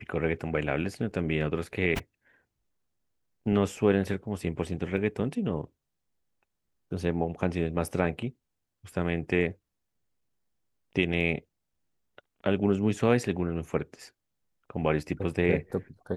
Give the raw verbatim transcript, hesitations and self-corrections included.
típico reggaetón bailable, sino también otros que no suelen ser como cien por ciento reggaetón, sino, no sé, mo- canciones más tranqui. Justamente tiene algunos muy suaves y algunos muy fuertes, con varios tipos de, Perfecto,